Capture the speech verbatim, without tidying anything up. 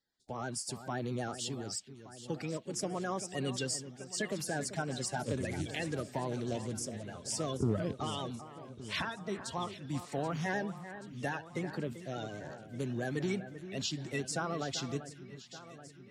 response to finding out she was hooking up with someone else, and it just circumstance kind of just happened that he ended up falling in love with someone else. So, right. um, had they talked beforehand, that thing could have uh, been remedied, and she. It sounded like she did.